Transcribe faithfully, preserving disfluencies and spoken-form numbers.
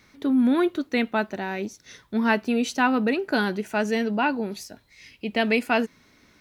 Muito tempo atrás, um ratinho estava brincando e fazendo bagunça, e também fazendo